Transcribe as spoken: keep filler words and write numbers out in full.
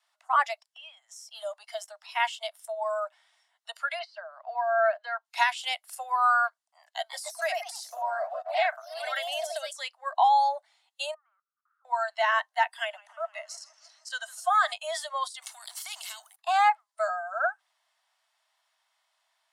project is, you know, because they're passionate for the producer, or they're passionate for the script, or whatever, you know what I mean? So it's like we're all in for that, that kind of purpose. So the fun is the most important thing. However,